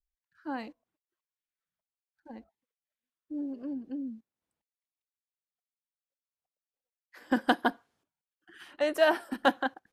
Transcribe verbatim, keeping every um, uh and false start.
はい。はい。うんうんうん。え、じゃあ